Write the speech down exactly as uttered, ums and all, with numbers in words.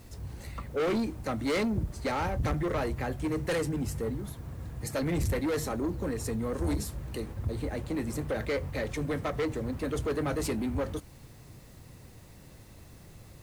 Hoy también ya Cambio Radical tiene tres ministerios. Está el Ministerio de Salud con el señor Ruiz, que hay, hay quienes dicen que, que ha hecho un buen papel. Yo no entiendo después de más de cien mil muertos.